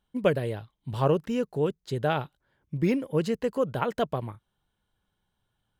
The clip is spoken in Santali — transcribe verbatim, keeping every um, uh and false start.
ᱵᱟᱹᱧ ᱵᱟᱰᱟᱭᱟ ᱵᱷᱟᱨᱚᱛᱤᱭᱟᱹ ᱠᱳᱪ ᱪᱮᱫᱟᱜ ᱵᱤᱱ ᱚᱡᱮ ᱛᱮᱠᱚ ᱫᱟᱞ ᱛᱟᱯᱟᱢᱟ ᱾